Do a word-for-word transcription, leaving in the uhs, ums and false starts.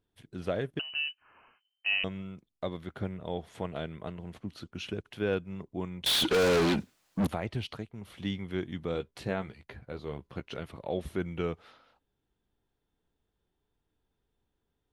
Seil. Ähm, aber wir können auch von einem anderen Flugzeug geschleppt werden und äh, weite Strecken fliegen wir über Thermik, also praktisch einfach Aufwinde.